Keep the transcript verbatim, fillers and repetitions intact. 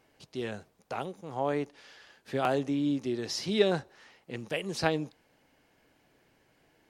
Ich dir danken heute für all die, die das hier in Bensheim